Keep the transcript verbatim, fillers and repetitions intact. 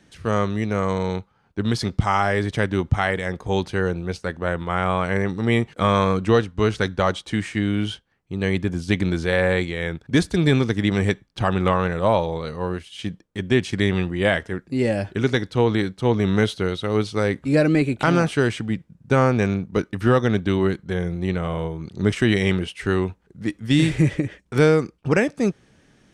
from, you know, they're missing pies. They tried to do a pie at Ann Coulter and missed like by a mile. And I mean, uh, George Bush like dodged two shoes. You know, he did the zig and the zag. And this thing didn't look like it even hit Tomi Lahren at all. Or she, it did. She didn't even react. It, yeah. It looked like it totally, it totally missed her. So it was like, you got to make it count. I'm not sure it should be done. And but if you're going to do it, then, you know, make sure your aim is true. The, the, the, what I think